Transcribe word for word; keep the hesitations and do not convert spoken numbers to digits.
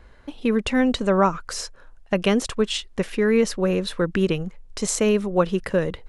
He returned to the rocks, against which the furious waves were beating, to save what he could.